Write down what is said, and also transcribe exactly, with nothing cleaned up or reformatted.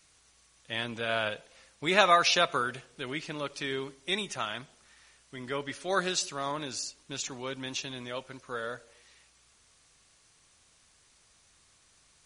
And uh, we have our shepherd that we can look to anytime. We can go before his throne, as Mister Wood mentioned in the open prayer.